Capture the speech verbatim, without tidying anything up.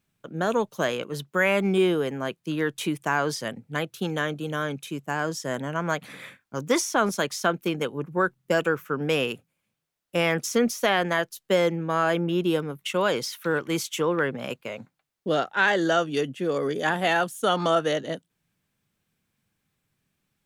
metal clay. It was brand new in like the year two thousand, nineteen ninety-nine, two thousand. And I'm like, well, this sounds like something that would work better for me. And since then, that's been my medium of choice for at least jewelry making. Well, I love your jewelry. I have some of it. And